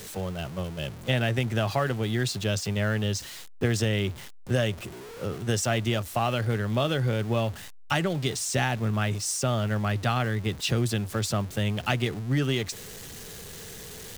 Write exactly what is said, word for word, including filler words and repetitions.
in that moment. And I think the heart of what you're suggesting, Aaron, is there's a like uh, this idea of fatherhood or motherhood. Well, I don't get sad when my son or my daughter get chosen for something. I get really excited